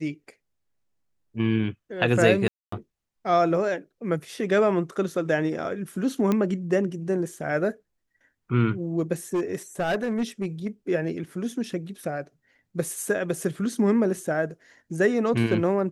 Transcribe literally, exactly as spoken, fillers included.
ديك. امم حاجه زي فاهم؟ كده. اه اللي هو ما فيش اجابه منطقيه للسؤال ده. يعني آه، الفلوس مهمه جدا جدا للسعاده، امم وبس السعاده مش بتجيب، يعني الفلوس مش هتجيب سعاده، بس الس- بس الفلوس مهمه للسعاده. زي نقطه امم ان هو